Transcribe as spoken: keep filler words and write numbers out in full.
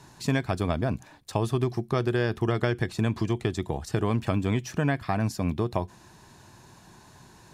백신을 가져가면 저소득 국가들에 돌아갈 백신은 부족해지고 새로운 변종이 출현할 가능성도 더